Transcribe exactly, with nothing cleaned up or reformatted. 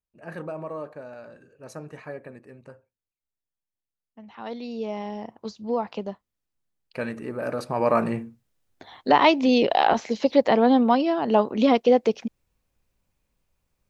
اخر بقى مرة ك... رسمتي حاجة كانت امتى؟ من حوالي آه، اسبوع كده. كانت ايه بقى الرسمة، عبارة عن ايه؟ لا عادي، اصل فكرة الوان المية لو ليها كده تكنيك